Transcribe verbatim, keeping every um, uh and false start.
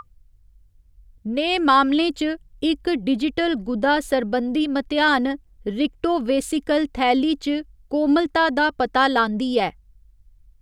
नेह् मामलें च, इक डिजिटल गुदा सरबंधी मतेआन रिक्टोवेसिकल थैली च कोमलता दा पता लांदी ऐ।